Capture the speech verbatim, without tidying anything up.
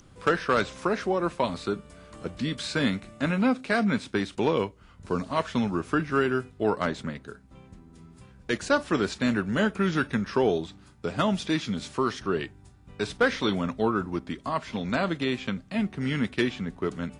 pressurized freshwater faucet, a deep sink, and enough cabinet space below for an optional refrigerator or ice maker. Except for the standard MarCruiser controls, the helm station is first rate, especially when ordered with the optional navigation and communication equipment